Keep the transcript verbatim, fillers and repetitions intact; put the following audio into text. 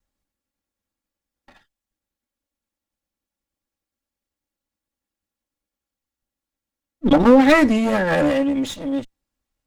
ما هو عادي يعني يعني مش مش